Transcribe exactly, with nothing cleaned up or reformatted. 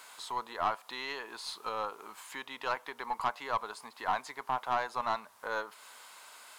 so, die AfD ist äh, für die direkte Demokratie, aber das ist nicht die einzige Partei, sondern äh,